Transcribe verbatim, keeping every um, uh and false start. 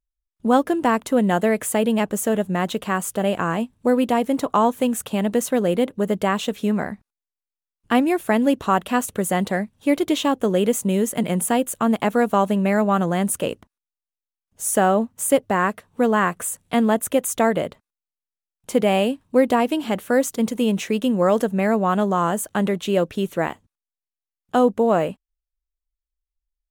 Welcome back to another exciting episode of Magicast dot A I, where we dive into all things cannabis-related with a dash of humor. I'm your friendly podcast presenter, here to dish out the latest news and insights on the ever-evolving marijuana landscape. So, sit back, relax, and let's get started. Today, we're diving headfirst into the intriguing world of marijuana laws under G O P threat. Oh boy.